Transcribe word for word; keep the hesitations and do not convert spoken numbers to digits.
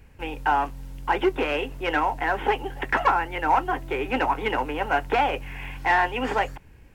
me, um, are you gay? You know, and I was like, come on, you know, I'm not gay. You know, you know me, I'm not gay. And he was like,